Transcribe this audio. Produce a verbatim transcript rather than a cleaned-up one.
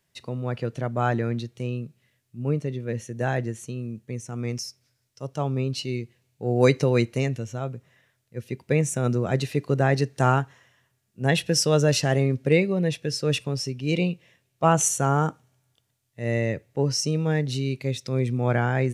como é que eu trabalho, onde tem muita diversidade, assim, pensamentos totalmente oito ou oitenta, sabe? Eu fico pensando, a dificuldade está nas pessoas acharem um emprego, nas pessoas conseguirem passar é, por cima de questões morais